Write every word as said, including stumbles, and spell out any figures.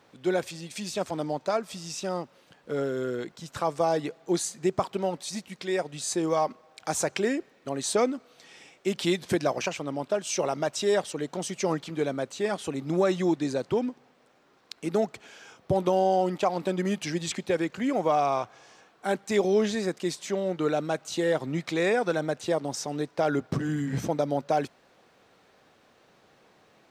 de la physique, physicien fondamental, physicien euh, qui travaille au département de physique nucléaire du C E A à Saclay, dans l'Essonne, et qui fait de la recherche fondamentale sur la matière, sur les constituants ultimes de la matière, sur les noyaux des atomes. Et donc, pendant une quarantaine de minutes, je vais discuter avec lui. On va interroger cette question de la matière nucléaire, de la matière dans son état le plus fondamental.